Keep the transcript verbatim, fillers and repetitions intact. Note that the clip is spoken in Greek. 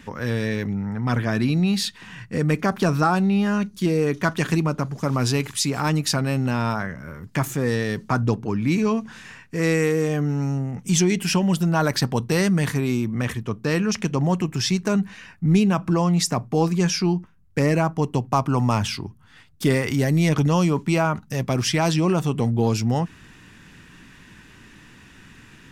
ε, μαργαρίνης, ε, με κάποια δάνεια και κάποια χρήματα που είχαν μαζέψει άνοιξαν ένα καφεπαντοπωλείο. Ε, η ζωή τους όμως δεν άλλαξε ποτέ μέχρι, μέχρι το τέλος και το μότο τους ήταν «Μην απλώνεις τα πόδια σου πέρα από το πάπλωμά σου». Και η Ανnie Ernaux, η οποία ε, παρουσιάζει όλο αυτόν τον κόσμο